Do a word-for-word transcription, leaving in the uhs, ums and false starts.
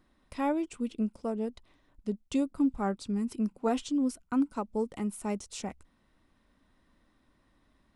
Carriage, which included the two compartments in question, was uncoupled and side-tracked.